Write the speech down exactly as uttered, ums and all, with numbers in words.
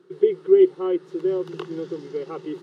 the big great heights, so they're obviously not going to be very happy.